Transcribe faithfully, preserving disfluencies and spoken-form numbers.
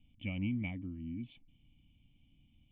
Johnny Magarese,